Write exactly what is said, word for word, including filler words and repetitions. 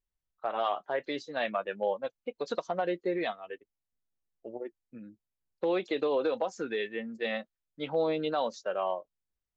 から台北市内までも、なんか結構ちょっと離れてるやん、あれで。覚え、うん。遠いけど、でもバスで全然、日本円に直したら、